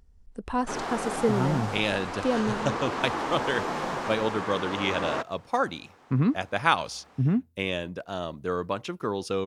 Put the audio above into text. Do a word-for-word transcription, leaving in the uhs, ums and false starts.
The past has a synonym. And uh, my brother, my older brother, he had a, a party mm-hmm. at the house. Mm-hmm. And um, there were a bunch of girls over.